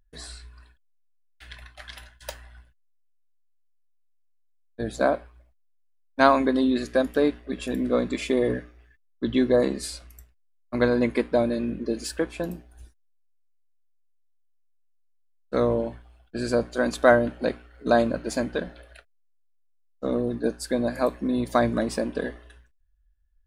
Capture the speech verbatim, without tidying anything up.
There's that. Now I'm gonna use a template which I'm going to share with you guys. I'm gonna link it down in the description. So this is a transparent like line at the center. So that's gonna help me find my center.